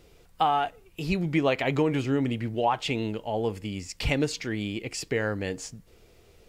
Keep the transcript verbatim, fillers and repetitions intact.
uh, he would be like, I go into his room and he'd be watching all of these chemistry experiments